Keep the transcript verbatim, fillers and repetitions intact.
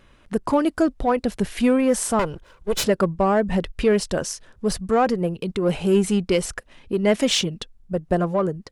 The conical point of the furious sun, which like a barb had pierced us, was broadening into a hazy disk, inefficient but benevolent.